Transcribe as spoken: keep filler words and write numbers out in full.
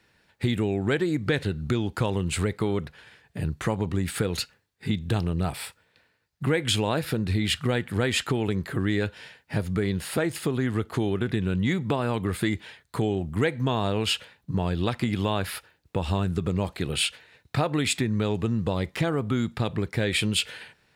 He'd already bettered Bill Collins' record and probably felt he'd done enough. Greg's life and his great race-calling career have been faithfully recorded in a new biography called Greg Miles, My Lucky Life Behind the Binoculars, published in Melbourne by Caribou Publications,